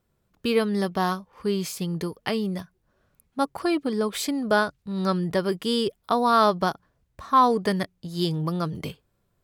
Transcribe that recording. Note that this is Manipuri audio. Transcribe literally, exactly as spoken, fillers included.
ꯄꯤꯔꯝꯂꯕ ꯍꯨꯏꯁꯤꯡꯗꯨ ꯑꯩꯅ ꯃꯈꯣꯏꯕꯨ ꯂꯧꯁꯤꯟꯕ ꯉꯝꯗꯕꯒꯤ ꯑꯋꯥꯕ ꯐꯥꯎꯗꯅ ꯌꯦꯡꯕ ꯉꯝꯗꯦ꯫